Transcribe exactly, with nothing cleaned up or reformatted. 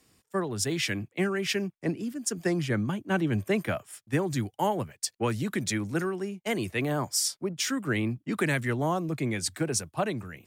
fertilization, aeration, and even some things you might not even think of. They'll do all of it, while you can do literally anything else. With TruGreen, you can have your lawn looking as good as a putting green,